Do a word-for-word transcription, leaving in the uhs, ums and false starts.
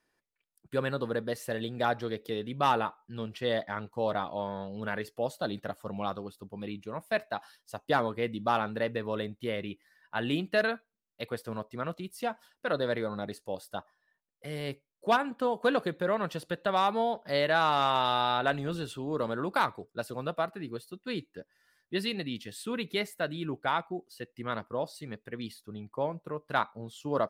più o meno dovrebbe essere l'ingaggio che chiede Dybala. Non c'è ancora oh, una risposta. L'Inter ha formulato questo pomeriggio un'offerta. Sappiamo che Dybala andrebbe volentieri all'Inter e questa è un'ottima notizia, però deve arrivare una risposta. E quanto, quello che però non ci aspettavamo era la news su Romelu Lukaku, la seconda parte di questo tweet. Yasin dice: su richiesta di Lukaku settimana prossima è previsto un incontro tra un suo